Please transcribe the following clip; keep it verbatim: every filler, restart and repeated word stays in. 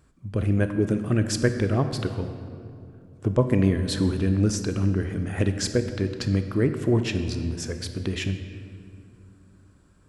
But he met with an unexpected obstacle. The buccaneers who had enlisted under him had expected to make great fortunes in this expedition.